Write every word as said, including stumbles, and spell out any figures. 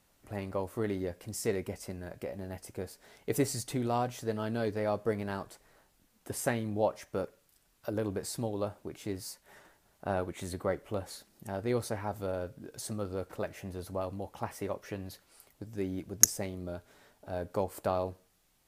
playing golf, really uh, consider getting uh, getting an Etiquus. If this is too large, then I know they are bringing out the same watch but a little bit smaller, which is uh, which is a great plus. Uh, they also have uh, some other collections as well, more classy options with the with the same uh, uh, golf dial